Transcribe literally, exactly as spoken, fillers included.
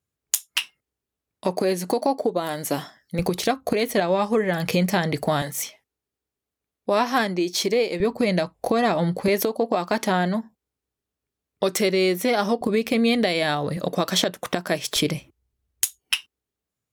Okwezi kw'okubanza nikukira kukureetera wahurira nk'entandikwansi. Wahandiikire eby'okwenda kukora omu kwezi okwo kwa kataano, otereeze aho kubiika emyenda yawe okwa kashatu kutakahikire.